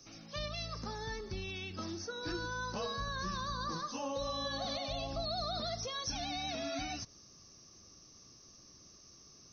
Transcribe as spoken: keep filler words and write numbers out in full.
平凡的工作，为国家。